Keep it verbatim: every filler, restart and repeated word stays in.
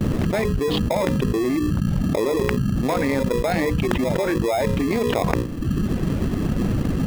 think this ought to be a little money in the bank if you put it right to Utah.